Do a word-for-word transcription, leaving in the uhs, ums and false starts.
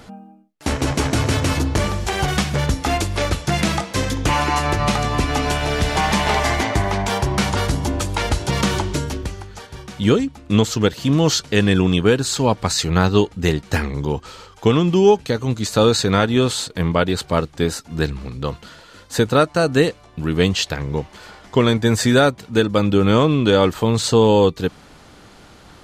Y hoy nos sumergimos en el universo apasionado del tango, con un dúo que ha conquistado escenarios en varias partes del mundo. Se trata de Revenge Tango, con la intensidad del bandoneón de Alfonso Trepanares